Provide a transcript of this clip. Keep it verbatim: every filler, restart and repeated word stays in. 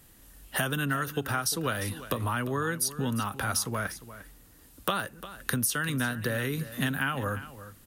Heaven and earth will pass away, but my words will not pass away. But concerning that day and hour,